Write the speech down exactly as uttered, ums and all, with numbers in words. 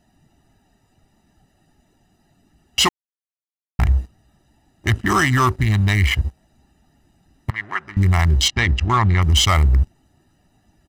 So, if you're a European nation, I mean, we're the United States, we're on the other side of the